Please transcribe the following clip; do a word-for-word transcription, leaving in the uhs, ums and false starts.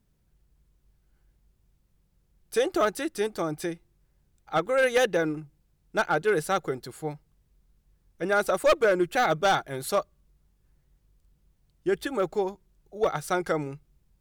Tintɔnte tintɔnte, agoro reyɛ dɛ no na ade resa akwantufo. Anyansafoɔ baanu twa aba a ɛnsɔ. Yɛtu mako wɔ asanka mu.